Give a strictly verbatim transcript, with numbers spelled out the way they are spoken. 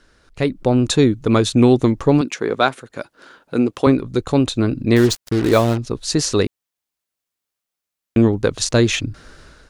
Cape Bon too, the most northern promontory of Africa, and the point of the continent nearest to the islands of Sicily. General devastation.